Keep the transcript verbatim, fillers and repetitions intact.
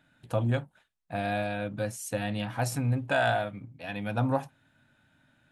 ايطاليا. آه بس يعني حاسس ان انت، يعني ما دام رحت